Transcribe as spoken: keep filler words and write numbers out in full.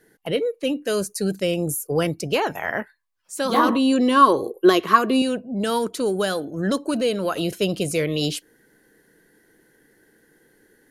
I didn't think those two things went together. So yeah. How do you know? Like, how do you know to, well, look within what you think is your niche?